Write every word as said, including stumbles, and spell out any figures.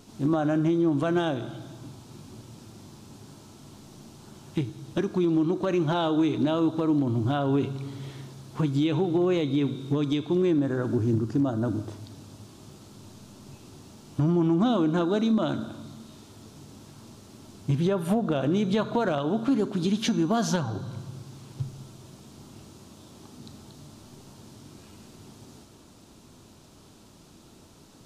Imana ntinyumva nabi eh ariko uyu muntu ko ari nkawe nawe ko ari umuntu nkawe wagiye ahubwo we yagiye wagiye kumwemerera guhinduka Imana gute n'umuntu nkawe ntabwo ari Imana ibyo avuga n'ibyo akora ukwiriye kugira icyo bibazaho